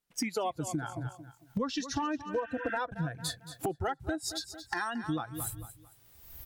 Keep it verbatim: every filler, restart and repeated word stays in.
C's office now, where she's trying to work up an appetite for breakfast and life.